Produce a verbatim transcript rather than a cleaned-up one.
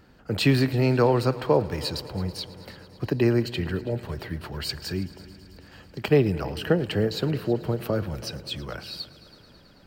On Tuesday, Canadian dollar is up twelve basis points, with the daily exchange rate one point three four six eight. The Canadian dollar is currently trading at seventy-four point five one cents U S.